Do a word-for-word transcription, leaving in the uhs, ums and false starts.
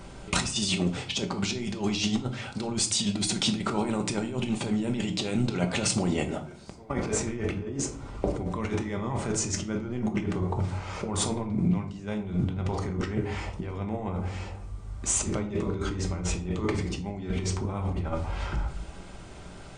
Précision, chaque objet est d'origine dans le style de ce qui décorait l'intérieur d'une famille américaine de la classe moyenne. Avec la série Happy Days, donc quand j'étais gamin, en fait, c'est ce qui m'a donné le goût de l'époque. On le sent dans le, dans le design de, de n'importe quel objet. Il y a vraiment, euh, c'est pas une époque de crise, voilà, c'est une époque effectivement où il y a de l'espoir, où il y a